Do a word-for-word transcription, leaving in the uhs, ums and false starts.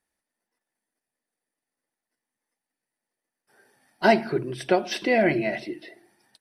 I couldn't stop staring at it.